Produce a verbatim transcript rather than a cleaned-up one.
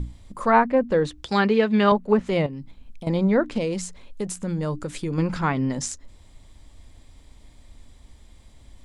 Crack it, there's plenty of milk within, and in your case, it's the milk of human kindness.